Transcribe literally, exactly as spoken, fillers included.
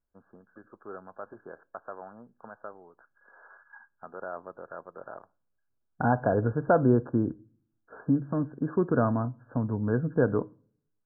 Enfim, fiz Futurama pra assistir. Passava um e começava o outro. Adorava, adorava, adorava. Ah, cara, você sabia que Simpsons e Futurama são do mesmo criador?